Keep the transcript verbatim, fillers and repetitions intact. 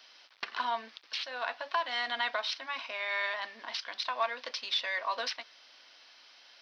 Um, so I put that in and I brushed through my hair and I scrunched out water with a t-shirt, all those things.